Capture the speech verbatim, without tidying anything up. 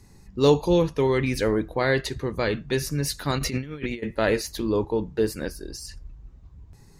Local authorities are required to provide business continuity advice to local businesses.